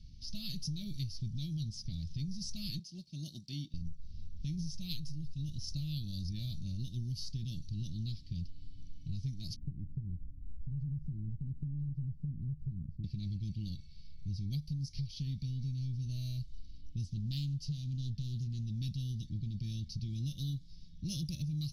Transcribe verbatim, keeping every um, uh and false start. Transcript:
started to notice with No Man's Sky, things are starting to look a little beaten. Things are starting to look a little Star Warsy, aren't they? A little rusted up, a little knackered. And I think that's pretty cool. So as you can see, I'm just going to come round to the front of the tent so you can have a good look. There's a weapons cache building over there. There's the main terminal building in the middle that we're going to be able to do a little, little bit of a